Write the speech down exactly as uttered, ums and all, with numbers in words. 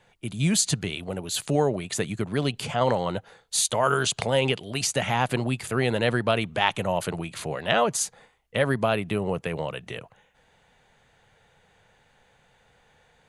It used to be, when it was four weeks, that you could really count on starters playing at least a half in week three and then everybody backing off in week four. Now it's everybody doing what they want to do.